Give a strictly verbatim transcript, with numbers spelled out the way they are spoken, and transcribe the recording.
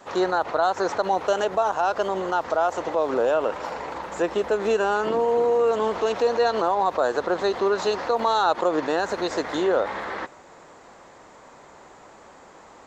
Aqui na praça, eles estão montando é barraca no, na praça do Paulela. Isso aqui tá virando, eu não tô entendendo não, rapaz. A prefeitura tinha que tomar providência com isso aqui, ó.